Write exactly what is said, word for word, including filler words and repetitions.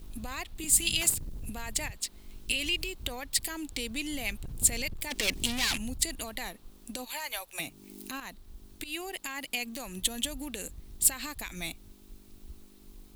ᱵᱟᱨ P C S Bajaj L E D torch ᱠᱟᱢ table lamp ᱥᱮᱞᱮᱫ ᱠᱟᱛᱮᱫ ᱤᱧᱟᱹᱜ ᱢᱩᱪᱟᱹᱫ ᱚᱨᱰᱟᱨ ᱫᱚᱦᱲᱟ ᱧᱚᱜ ᱢᱮ ᱟᱨ ᱯᱤᱭᱳᱨ ᱟᱨ ᱮᱠᱫᱚᱢ ᱡᱚᱡᱚ ᱜᱩᱰᱟᱹ ᱥᱟᱦᱟ ᱠᱟᱜ ᱢᱮ ᱾